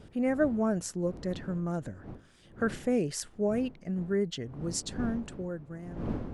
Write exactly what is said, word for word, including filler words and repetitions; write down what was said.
He never once looked at her mother. Her face, white and rigid, was turned toward Randall.